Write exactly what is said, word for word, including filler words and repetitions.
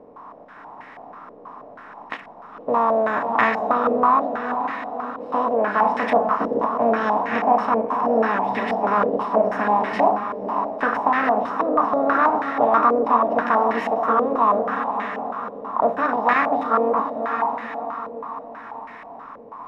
Basayanlar şey diyor, başta çok öyle birkaç an sınırmamıştım işte ben üç dört sene önce. Çok sevmemiştim ama sonra adamın tercih falan işte sanırım. O yüzden güzelmiş bunda.